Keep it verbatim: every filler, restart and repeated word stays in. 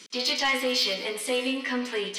Digitization and saving complete.